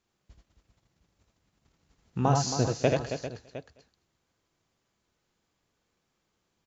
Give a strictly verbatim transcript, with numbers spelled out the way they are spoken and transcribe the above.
mass effect